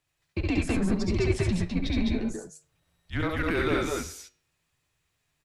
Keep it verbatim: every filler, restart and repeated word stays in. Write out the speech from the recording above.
You have to tell us